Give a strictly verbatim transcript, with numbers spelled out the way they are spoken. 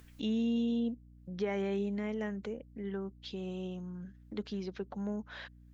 Y ya de ahí en adelante lo que, lo que hice fue como